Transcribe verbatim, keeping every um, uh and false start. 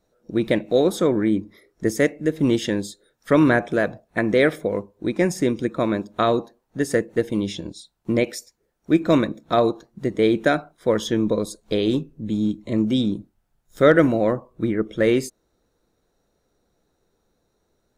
We can also read the set definitions from MATLAB, and therefore we can simply comment out the set definitions. Next, we comment out the data for symbols A, B, and D. Furthermore, we replace